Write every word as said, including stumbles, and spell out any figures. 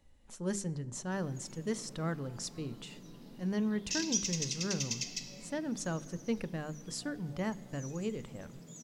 listened in silence to this startling speech, and then returning to his room, set himself to think about the certain death that awaited him.